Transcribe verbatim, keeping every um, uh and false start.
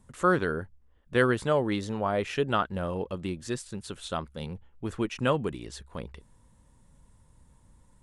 Further, there is no reason why I should not know of the existence of something with which nobody is acquainted.